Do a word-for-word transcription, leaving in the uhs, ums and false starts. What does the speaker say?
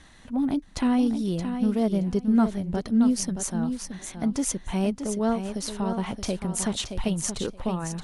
One entire year Noureddin did nothing but amuse himself and dissipate the wealth his father had taken such pains to acquire.